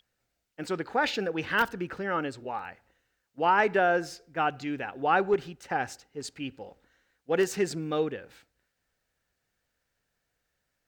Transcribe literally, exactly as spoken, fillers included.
And so the question that we have to be clear on is why? Why does God do that? Why would he test his people? What is his motive?